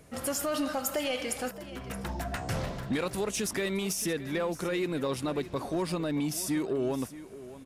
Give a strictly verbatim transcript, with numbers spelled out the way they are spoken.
В сложных обстоятельствах. Миротворческая миссия для Украины должна быть похожа на миссию ООН